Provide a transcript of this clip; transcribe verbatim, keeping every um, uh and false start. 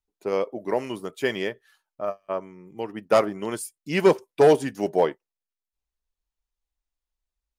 а, огромно значение, а, а, може би Дарвин Нунес и в този двубой.